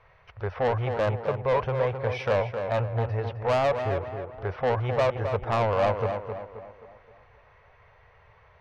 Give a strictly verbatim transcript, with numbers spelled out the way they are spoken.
Before he bent the bow to make a show, and knit his brow too, before he bowed to the power of the